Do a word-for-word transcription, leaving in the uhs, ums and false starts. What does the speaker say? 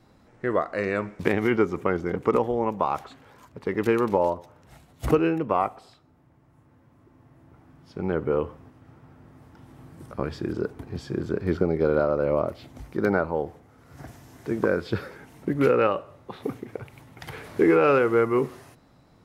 Here I am. Bamboo does the funniest thing. I put a hole in a box. I take a paper ball, put it in the box. It's in there, Bill. Oh, he sees it. He sees it. He's gonna get it out of there. Watch. Get in that hole. Dig that. Dig that out. Take it out of there, Bamboo.